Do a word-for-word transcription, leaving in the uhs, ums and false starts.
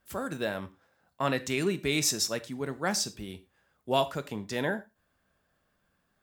refer to them on a daily basis like you would a recipe while cooking dinner,